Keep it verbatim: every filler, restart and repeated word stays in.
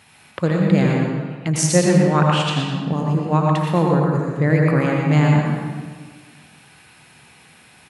put him down, and stood and watched him while he walked forward with a very grand manner.